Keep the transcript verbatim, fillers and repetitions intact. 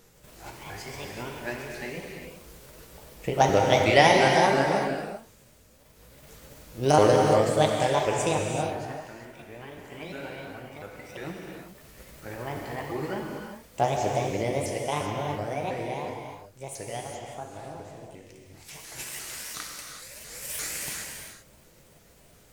Cioè quando prendi l'aria l'olio suelta la presión, para que se termine de secar, ¿no? La madera ya, ya se queda su forma, ¿no?